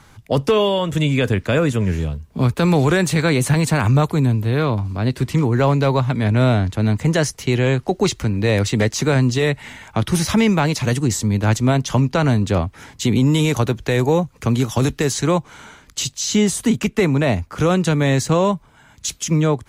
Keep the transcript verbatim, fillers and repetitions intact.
어떤 분위기가 될까요, 이정률 위원? 어, 일단 뭐 올해는 제가 예상이 잘 안 맞고 있는데요. 만약 두 팀이 올라온다고 하면은 저는 캔자스시티를 꼽고 싶은데 역시 매치가 현재 투수 삼 인방이 잘해주고 있습니다. 하지만 젊다는 점, 지금 이닝이 거듭되고 경기가 거듭될수록 지칠 수도 있기 때문에 그런 점에서 집중력